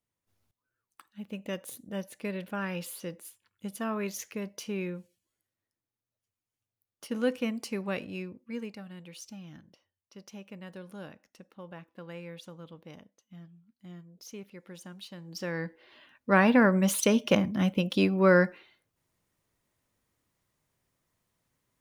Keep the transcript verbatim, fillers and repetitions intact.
I think that's that's good advice. It's it's always good to to look into what you really don't understand, to take another look, to pull back the layers a little bit and and see if your presumptions are right or mistaken. I think you were